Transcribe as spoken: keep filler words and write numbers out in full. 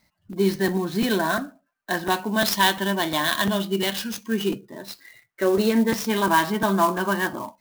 Des de Mozilla es va començar a treballar en els diversos projectes que haurien de ser la base del nou navegador.